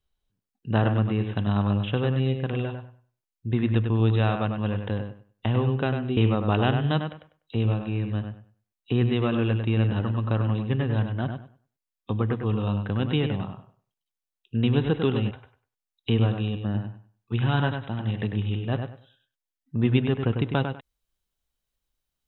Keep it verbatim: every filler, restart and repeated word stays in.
ධර්ම දේශනාවල් ශ්‍රවණය කරලා විවිධ පූජාවන් වලට ඇහුම්කන් දී ඒවා බලන්නත් ඒ වගේම ඒ දේවල් වල තියෙන ධර්ම කරුණු ඉගෙන ගන්නත් ඔබට පුළුවන්කම තියෙනවා. නිවස තුල ඒ වගේම විහාරස්ථානයට ගිහිල්ලත් විවිධ ප්‍රතිපත්ති